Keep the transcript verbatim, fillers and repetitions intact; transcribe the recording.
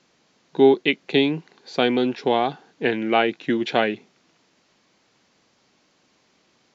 Goh Eck Kheng Simon Chua and Lai Kew Chai